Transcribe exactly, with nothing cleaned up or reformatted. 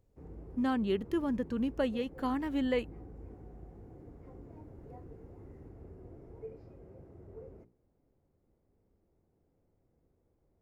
நான் எடுத்து வந்த துணிப்பையை காணவில்லை.